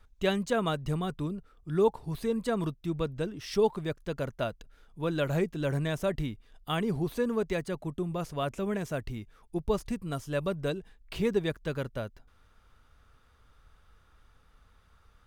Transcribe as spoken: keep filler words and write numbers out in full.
त्यांच्या माध्यमातून लोक हुसेनच्या मृत्यूबद्दल शोक व्यक्त करतात व लढाईत लढण्यासाठी आणि हुसेन व त्याच्या कुटुंबास वाचवण्यासाठी उपस्थित नसल्याबद्दल खेद व्यक्त करतात.